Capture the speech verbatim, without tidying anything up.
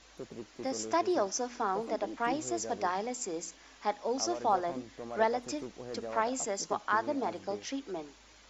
The study also found that the prices for dialysis had also fallen relative to prices for other medical treatment.